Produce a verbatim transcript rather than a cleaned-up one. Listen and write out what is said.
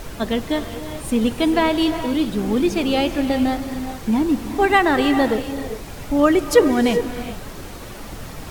മകൾക്ക് സിലിക്കൺ വാലിയിൽ ഒരു ജോലി ശരിയായിട്ടുണ്ടെന്ന് ഞാൻ ഇപ്പോഴാണ് അറിയുന്നത്. പൊളിച്ചു മോനെ.